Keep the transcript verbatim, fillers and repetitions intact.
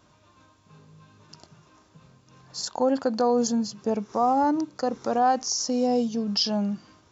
сколько должен сбербанк корпорация юджин